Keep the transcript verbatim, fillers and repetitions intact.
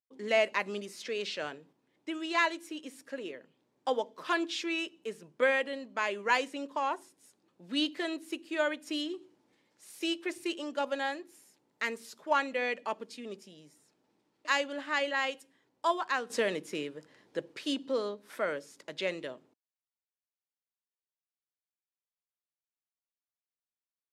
led administration, the reality is clear. Our country is burdened by rising costs, weakened security, secrecy in governance, and squandered opportunities. I will highlight our alternative, the People First agenda.